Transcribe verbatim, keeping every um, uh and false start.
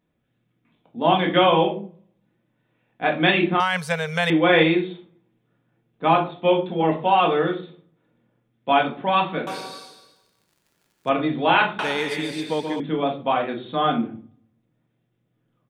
Long ago, at many times and in many ways, God spoke to our fathers by the prophets. But in these last days, he has spoken to us by his Son.